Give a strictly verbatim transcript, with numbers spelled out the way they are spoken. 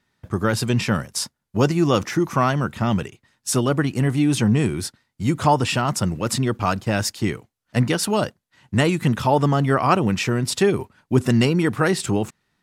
Progressive Insurance. Whether you love true crime or comedy, celebrity interviews or news, you call the shots on what's in your podcast queue. And guess what? Now you can call them on your auto insurance too with the Name Your Price tool.